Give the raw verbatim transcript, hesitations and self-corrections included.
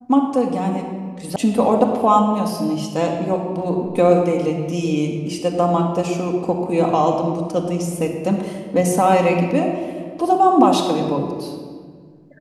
Yapmak da yani güzel. Çünkü orada puanlıyorsun işte. Yok bu gövdeli değil. İşte damakta şu kokuyu aldım, bu tadı hissettim vesaire gibi. Bu da bambaşka bir boyut.